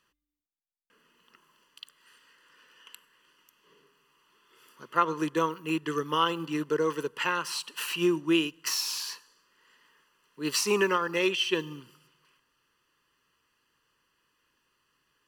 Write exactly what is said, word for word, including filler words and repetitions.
I probably don't need to remind you, but over the past few weeks, we've seen in our nation